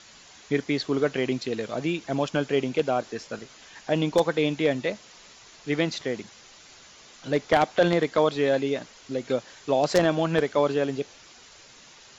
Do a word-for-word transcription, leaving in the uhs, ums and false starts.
మీరు పీస్ఫుల్గా ట్రేడింగ్ చేయలేరు. అది ఎమోషనల్ ట్రేడింగ్కే దారి తీస్తుంది. అండ్ ఇంకొకటి ఏంటి అంటే రివెంజ్ ట్రేడింగ్. లైక్ క్యాపిటల్ని రికవర్ చేయాలి, లైక్ లాస్ అయిన అమౌంట్ని రికవర్ చేయాలని చెప్పి